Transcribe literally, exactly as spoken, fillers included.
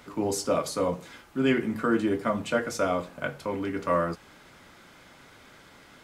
Cool stuff. So really encourage you to come check us out at Totally Guitars.